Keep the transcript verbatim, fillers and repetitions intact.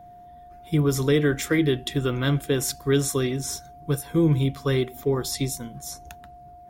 He was later traded to the Memphis Grizzlies, with whom he played four seasons.